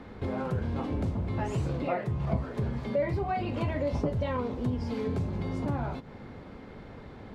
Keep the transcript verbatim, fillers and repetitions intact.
Funny. Here. There's a way to get her to sit down easier. Stop.